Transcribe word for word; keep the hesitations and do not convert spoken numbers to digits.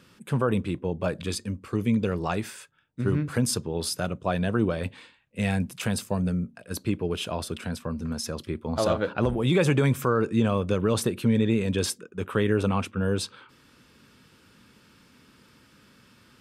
converting people, but just improving their life through mm-hmm. principles that apply in every way and transform them as people, which also transforms them as salespeople. I so love it. I love what you guys are doing for, you know, the real estate community and just the creators and entrepreneurs.